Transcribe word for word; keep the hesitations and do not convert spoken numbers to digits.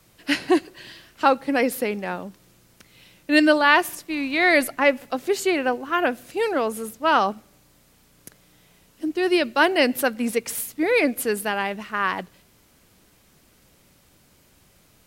How can I say no? And in the last few years, I've officiated a lot of funerals as well. And through the abundance of these experiences that I've had,